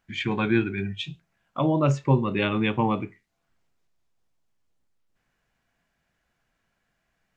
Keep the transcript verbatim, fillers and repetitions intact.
bir şey olabilirdi benim için. Ama o nasip olmadı yani onu yapamadık.